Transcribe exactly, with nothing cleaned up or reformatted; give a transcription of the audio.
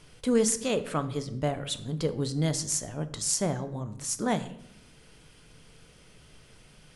To escape from his embarrassment, it was necessary to sell one of the slaves.